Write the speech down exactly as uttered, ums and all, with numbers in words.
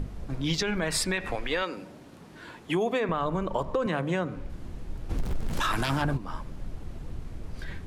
이 절 말씀에 보면 욥의 마음은 어떠냐면 반항하는 마음,